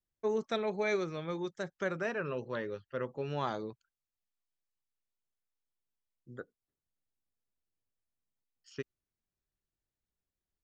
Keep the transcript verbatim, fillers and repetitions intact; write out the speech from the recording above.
Me gustan los juegos, no me gusta es perder en los juegos, pero ¿cómo hago? D- Sí,